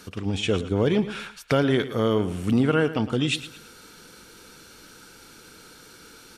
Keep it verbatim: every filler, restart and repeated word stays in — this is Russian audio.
о которых мы сейчас говорим, стали в невероятном количестве